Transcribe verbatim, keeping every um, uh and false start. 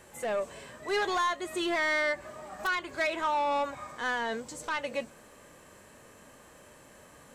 So we would love to see her find a great home, um, just find a good